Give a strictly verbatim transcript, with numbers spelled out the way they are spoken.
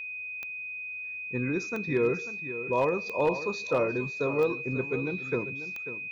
In recent years, Lawrence also starred in several independent films.